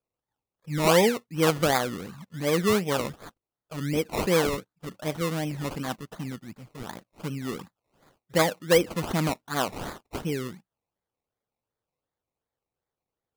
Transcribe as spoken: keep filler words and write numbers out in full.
Know your value, know your worth, and make sure that everyone has an opportunity to thrive from you. Don't wait for someone else to